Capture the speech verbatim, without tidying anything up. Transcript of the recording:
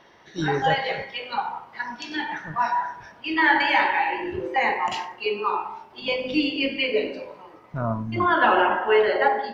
啊，所以条件哦，谈囡仔同款啦。囡仔你也家己做细汉条件哦，伊的记忆力会做好。嗯。因为老人陪着咱。